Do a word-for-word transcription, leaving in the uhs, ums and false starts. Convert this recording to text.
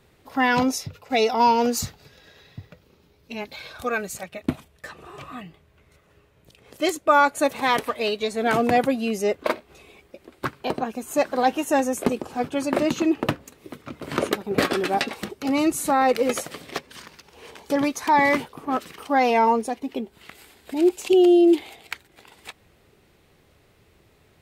crowns, crayons, and hold on a second. Come on. This box I've had for ages, and I'll never use it. It like I said, like it says, it's the collector's edition. Let's see if I can open it up. And inside is the retired cr crayons. I think in nineteen